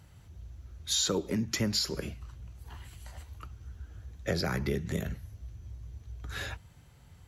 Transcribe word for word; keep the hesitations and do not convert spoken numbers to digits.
so intensely as I did then.